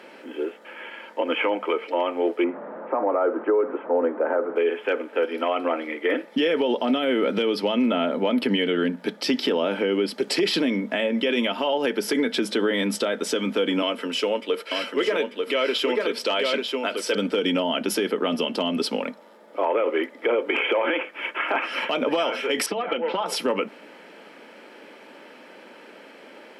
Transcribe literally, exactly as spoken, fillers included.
on the Shorncliffe line will be somewhat overjoyed this morning to have their seven thirty-nine running again. Yeah, well, I know there was one uh, one commuter in particular who was petitioning and getting a whole heap of signatures to reinstate the seven thirty-nine from Shorncliffe. From We're going to go to Shorncliffe Station to Shorncliffe. At seven thirty-nine to see if it runs on time this morning. Oh, that'll be that'll be exciting. I know, well, excitement plus, Robert.